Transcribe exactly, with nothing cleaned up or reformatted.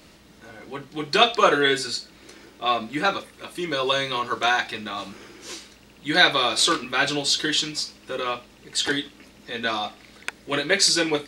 All right. What what duck butter is is um, you have a, a female laying on her back, and um, you have uh, certain vaginal secretions that uh, excrete, and uh, when it mixes in with